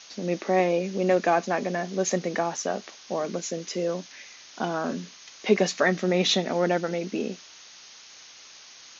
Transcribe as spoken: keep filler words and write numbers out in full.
When we pray, we know God's not going to listen to gossip or listen to um, pick us for information or whatever it may be.